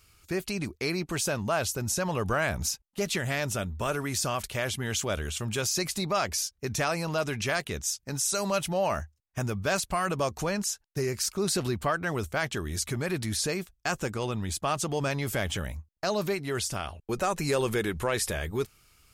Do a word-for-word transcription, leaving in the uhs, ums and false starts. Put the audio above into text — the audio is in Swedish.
fifty to eighty percent less than similar brands. Get your hands on buttery soft cashmere sweaters from just sixty bucks, Italian leather jackets, and so much more. And the best part about Quince, they exclusively partner with factories committed to safe, ethical, and responsible manufacturing. Elevate your style without the elevated price tag with